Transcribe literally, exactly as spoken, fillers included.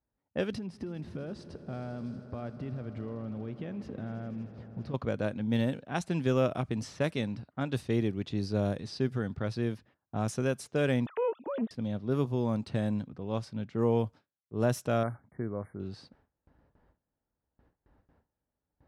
Everton still in first, um, but did have a draw on the weekend. Um, we'll talk about that in a minute. Aston Villa up in second, undefeated, which is uh, is super impressive. Uh, so that's thirteen. Then we have Liverpool on ten with a loss and a draw. Leicester, two losses.